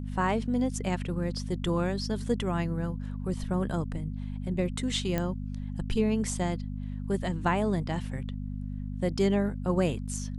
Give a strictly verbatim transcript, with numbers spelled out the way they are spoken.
Five minutes afterwards, the doors of the drawing room were thrown open, and Bertuccio, appearing, said, with a violent effort, "The dinner awaits."